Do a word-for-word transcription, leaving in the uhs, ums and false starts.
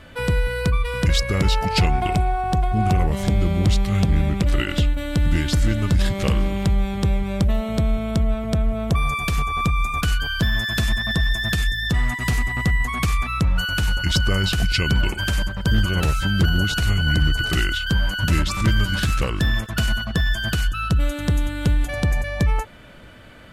Está escuchando una grabación de muestra en eme pe tres de Escena Digital. Está escuchando una grabación de muestra en eme pe tres de Escena Digital.